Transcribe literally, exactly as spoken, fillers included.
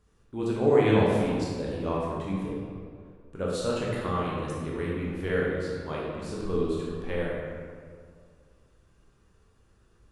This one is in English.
It was an oriental feast that he offered to them, but of such a kind as the Arabian fairies might be supposed to prepare.